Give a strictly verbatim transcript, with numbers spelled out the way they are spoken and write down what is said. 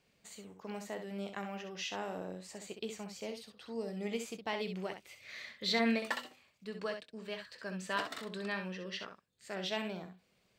Si vous commencez à donner à manger au chat, euh, ça c'est essentiel. Surtout, euh, ne laissez pas les boîtes. Jamais de boîte ouverte comme ça pour donner à manger au chat. Ça, jamais. Hein.